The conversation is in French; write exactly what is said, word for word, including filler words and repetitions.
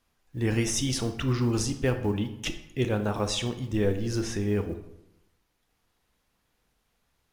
Les récits sont toujours hyperboliques et la narration idéalise ses héros.